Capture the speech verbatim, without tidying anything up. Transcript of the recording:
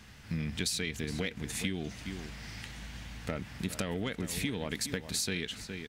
and just see if they're wet with fuel. But if they were wet with fuel, I'd expect to see it.